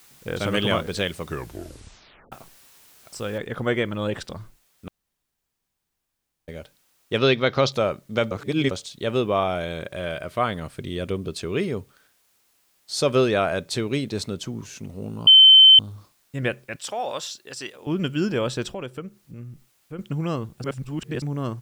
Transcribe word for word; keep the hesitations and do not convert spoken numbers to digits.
Så, så jeg vælger at betale for at køre på. Ja. Så jeg, jeg kommer ikke af med noget ekstra. Nå. Det er godt. Jeg ved ikke, hvad koster... Hvad jeg ved bare af, af erfaringer, fordi jeg dumpede teori jo. Så ved jeg, at teori, det er sådan noget tusind kroner. Jamen, jeg, jeg tror også... Altså, uden at vide det også, jeg tror, det er femten hundrede. Altså, femten hundrede.